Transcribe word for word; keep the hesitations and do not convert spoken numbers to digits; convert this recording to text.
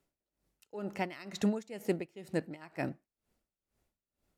Und keine Angst, du musst jetzt den Begriff nicht merken.